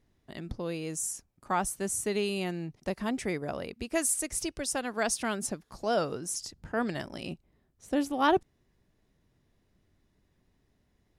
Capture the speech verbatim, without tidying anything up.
employees across the city and the country, really, because sixty percent of restaurants have closed permanently. So there's a lot of